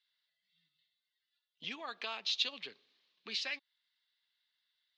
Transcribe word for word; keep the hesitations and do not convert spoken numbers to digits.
You are God's children. We sang